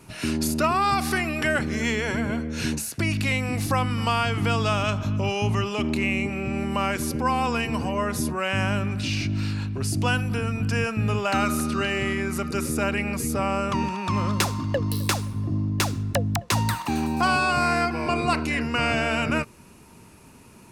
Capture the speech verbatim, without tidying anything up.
Starfinger here, speaking from my villa overlooking my sprawling horse ranch, resplendent in the last rays of the setting sun. I am a lucky man.